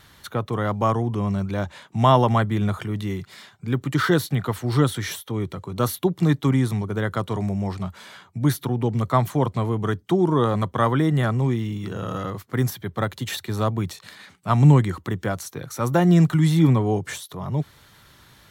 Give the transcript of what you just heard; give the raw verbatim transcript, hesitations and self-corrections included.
которые оборудованы для маломобильных людей. Для путешественников уже существует такой доступный туризм, благодаря которому можно быстро, удобно, комфортно выбрать тур, направление, ну и, э, в принципе, практически забыть о многих препятствиях. Создание инклюзивного общества. Ну,